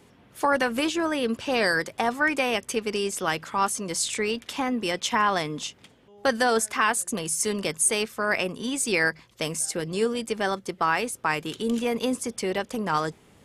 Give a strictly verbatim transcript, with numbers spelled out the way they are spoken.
For the visually impaired, everyday activities like crossing the street can be a challenge. But those tasks may soon get safer and easier thanks to a newly developed device by the Indian Institute of Technology.